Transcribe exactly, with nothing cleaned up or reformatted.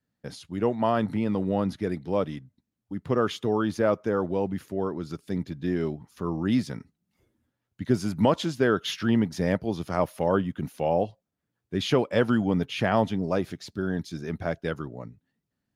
Yes, we don't mind being the ones getting bloodied. We put our stories out there well before it was a thing to do for a reason. Because as much as they're extreme examples of how far you can fall, they show everyone the challenging life experiences impact everyone.